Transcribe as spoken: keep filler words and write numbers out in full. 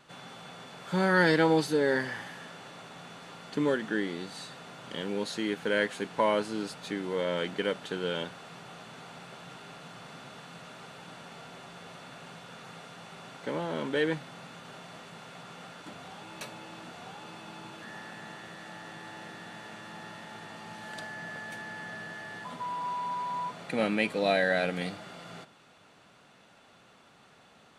Alright, almost there. Two more degrees. And we'll see if it actually pauses to uh, get up to the come on, baby. Come on, make a liar out of me.